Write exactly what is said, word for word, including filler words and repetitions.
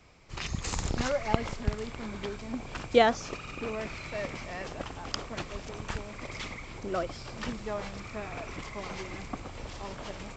Remember Alex Hurley from the Beacon? Yes. He works at, at uh, Fort School. Nice. He's going to Columbia all of a sudden.